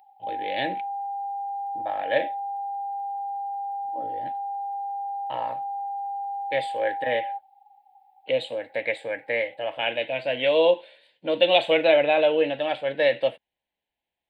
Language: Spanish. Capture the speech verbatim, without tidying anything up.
Muy bien. Vale. Muy bien. Ah, qué suerte. Qué suerte, qué suerte. Trabajar de casa. Yo no tengo la suerte, la verdad, Lewis, no tengo la suerte de todo.